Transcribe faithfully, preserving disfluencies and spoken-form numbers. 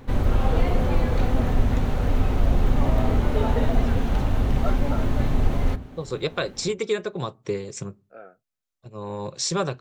そうそう、やっぱり地理的なとこもあって、その、うん。あの、島だ